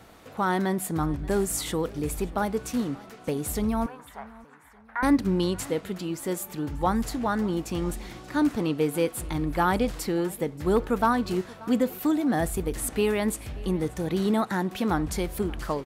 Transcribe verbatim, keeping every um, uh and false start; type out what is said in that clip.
requirements among those shortlisted by the team based on your and meet their producers through one-to-one meetings, company visits and guided tours that will provide you with a full immersive experience in the Torino and Piemonte food culture.